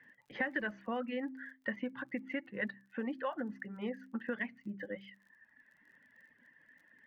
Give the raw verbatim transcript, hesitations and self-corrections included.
Ich halte das Vorgehen, das hier praktiziert wird, für nicht ordnungsgemäß und für rechtswidrig.